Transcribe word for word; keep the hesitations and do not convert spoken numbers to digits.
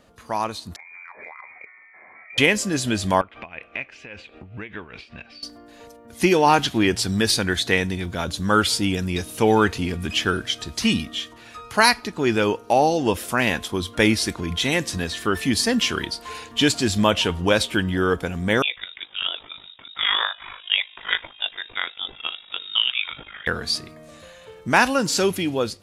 Protestant. Jansenism is marked by excess rigorousness. Theologically, it's a misunderstanding of God's mercy and the authority of the church to teach. Practically, though, all of France was basically Jansenist for a few centuries, just as much of Western Europe and America heresy. Madeleine Sophie was